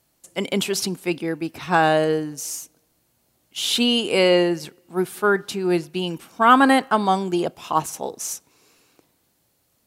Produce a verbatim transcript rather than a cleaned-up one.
an interesting figure because she is referred to as being prominent among the apostles.